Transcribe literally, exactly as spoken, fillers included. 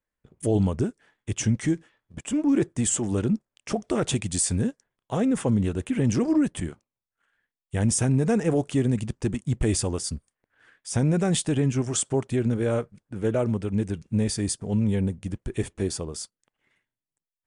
Olmadı. E çünkü bütün bu ürettiği S U V'ların çok daha çekicisini aynı familyadaki Range Rover üretiyor. Yani sen neden Evoque yerine gidip de bir E-Pace alasın? Sen neden işte Range Rover Sport yerine veya Velar mıdır nedir neyse ismi onun yerine gidip F-Pace alasın?